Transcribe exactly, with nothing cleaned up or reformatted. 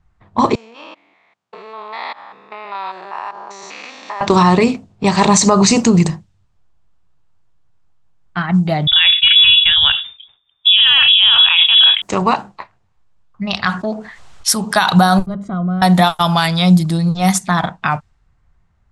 Oh, i satu hari, ya karena sebagus itu gitu? Ada. Coba. Nih aku suka banget sama dramanya judulnya Startup.